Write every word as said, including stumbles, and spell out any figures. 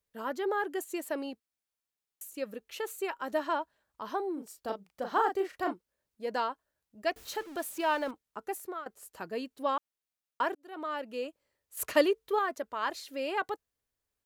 राजमार्गस्य समीपस्य वृक्षस्य अधः अहं स्तब्धः अतिष्ठम्, यदा गच्छत् बस्यानम् अकस्मात् स्थगयित्वा आर्द्रमार्गे स्खलित्वा च पार्श्वे अपतत्।